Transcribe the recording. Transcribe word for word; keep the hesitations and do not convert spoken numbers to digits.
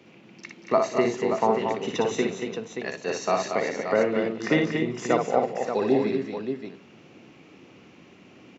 Bloodstains were found in the kitchen sink, as the suspect apparently cleaned himself off for living.